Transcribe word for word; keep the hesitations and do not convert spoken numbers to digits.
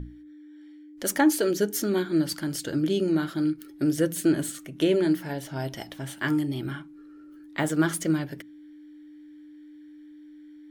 Das kannst du im Sitzen machen, das kannst du im Liegen machen. Im Sitzen ist es gegebenenfalls heute etwas angenehmer. Also mach's dir mal bequem.